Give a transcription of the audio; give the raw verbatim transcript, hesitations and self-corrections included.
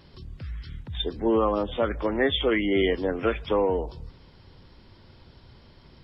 se pudo avanzar con eso y en el resto